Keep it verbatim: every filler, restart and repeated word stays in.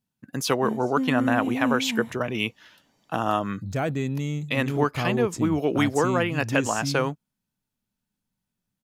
And so we're we're working on that. We have our script ready. Um, and we're kind of, we, we were writing a Ted Lasso